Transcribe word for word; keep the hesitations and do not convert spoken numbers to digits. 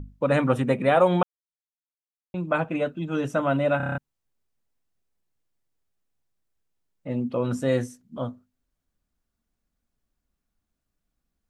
Por ejemplo, si te crearon mal, vas a criar tu hijo de esa manera. Entonces, no.